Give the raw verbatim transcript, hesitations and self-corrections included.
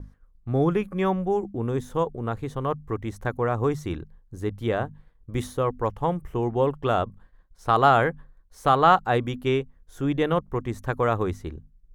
মৌলিক নিয়মবোৰ ঊনৈছশ ঊনাশী চনত প্ৰতিষ্ঠা কৰা হৈছিল যেতিয়া বিশ্বৰ প্ৰথম floorball club, Salaar ছালা I B কে ছুইডেনত প্ৰতিষ্ঠা কৰা হৈছিল।